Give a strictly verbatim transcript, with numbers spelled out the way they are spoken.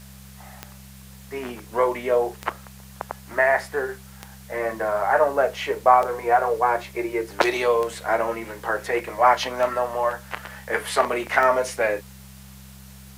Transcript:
the rodeo master, and uh, I don't let shit bother me. I don't watch idiots' videos. I don't even partake in watching them no more. If somebody comments that